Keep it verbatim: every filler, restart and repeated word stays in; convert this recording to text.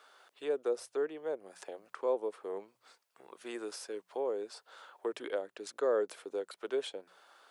He had thus thirty men with him, twelve of whom, viz. the sepoys, were to act as guards for the expedition.